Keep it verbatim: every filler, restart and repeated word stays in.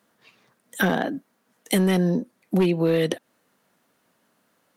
Uh, and then we would